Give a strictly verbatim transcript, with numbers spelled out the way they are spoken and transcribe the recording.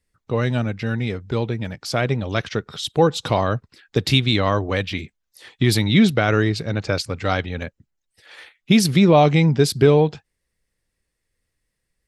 going on a journey of building an exciting electric sports car, the T V R Wedgie, using used batteries and a Tesla drive unit. He's vlogging this build